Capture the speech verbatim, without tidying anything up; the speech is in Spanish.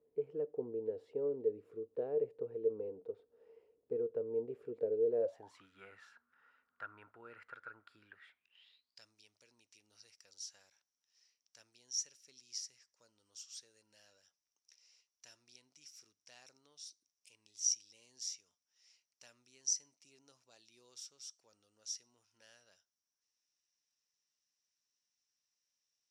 es la combinación de disfrutar estos elementos, pero también disfrutar de la sencillez, también poder estar tranquilos, también permitirnos descansar, también ser felices cuando no sucede nada, también disfrutarnos en el silencio, también sentirnos valiosos cuando no hacemos nada.